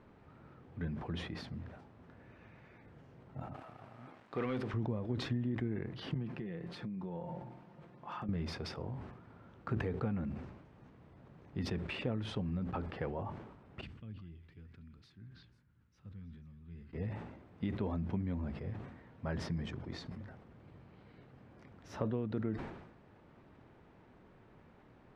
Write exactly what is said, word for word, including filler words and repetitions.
우리는 볼 수 있습니다. 아, 그럼에도 불구하고 진리를 힘있게 증거함에 있어서 그 대가는 이제 피할 수 없는 박해와 핍박이 되었던 것을 사도행전은 우리에게 이 또한 분명하게 말씀해 주고 있습니다. 사도들을